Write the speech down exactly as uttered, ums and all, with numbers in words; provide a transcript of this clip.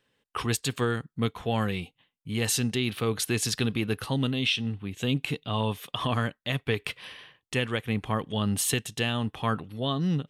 Christopher McQuarrie. Yes, indeed, folks, this is going to be the culmination, we think, of our epic Dead Reckoning Part one sit-down. Part one